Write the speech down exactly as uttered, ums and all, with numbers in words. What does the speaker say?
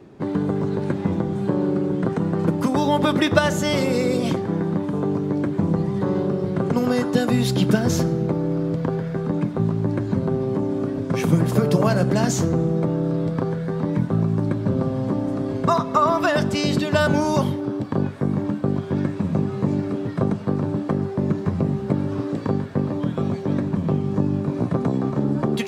Cours, on peut plus passer. Non mais t'as vu ce qui passe? Je veux le feuilleton à la place. Oh oh, vertige de l'amour. Tu